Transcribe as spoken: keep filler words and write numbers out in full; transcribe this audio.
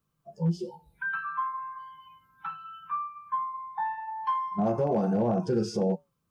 どうしよう。拿得完的话，这个手